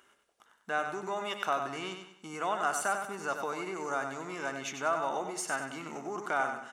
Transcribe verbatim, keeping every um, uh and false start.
در دو گام قبلی ایران از سقف ذخایر اورانیومی غنی شده و آب سنگین عبور کرد